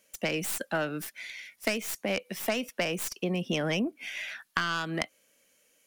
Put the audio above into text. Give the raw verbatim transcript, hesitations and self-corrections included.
space of faith faith-based inner healing. Um,